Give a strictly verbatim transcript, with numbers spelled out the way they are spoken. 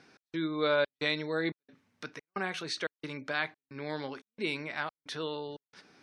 to uh, January, but they don't actually start getting back to normal eating out until